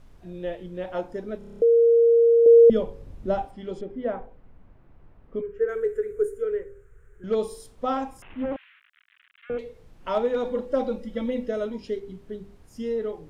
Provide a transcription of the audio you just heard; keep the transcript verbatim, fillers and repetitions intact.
in, in alternativa la filosofia comincerà a mettere in questione lo spazio che aveva portato anticamente alla luce il pensiero